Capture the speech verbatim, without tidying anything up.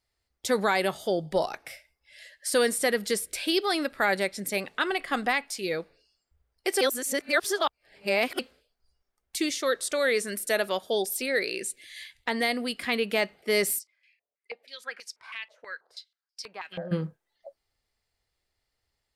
to write a whole book. So instead of just tabling the project and saying, I'm going to come back to you, it's two short stories instead of a whole series. And then we kind of get this, it feels like it's patchworked together. Mm-hmm.